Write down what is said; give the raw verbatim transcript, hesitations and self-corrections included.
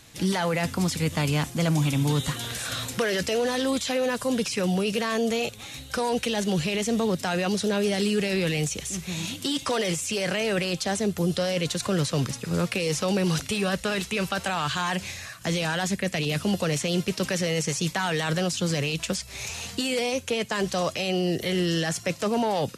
Laura como secretaria de la Mujer en Bogotá? Bueno, yo tengo una lucha y una convicción muy grande con que las mujeres en Bogotá vivamos una vida libre de violencias uh-huh. y con el cierre de brechas en punto de derechos con los hombres. Yo creo que eso me motiva todo el tiempo a trabajar, a llegar a la Secretaría como con ese ímpetu que se necesita, hablar de nuestros derechos y de que tanto en el aspecto como